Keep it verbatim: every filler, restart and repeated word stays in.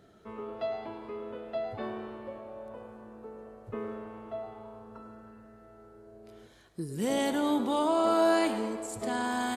Little boy, it's time.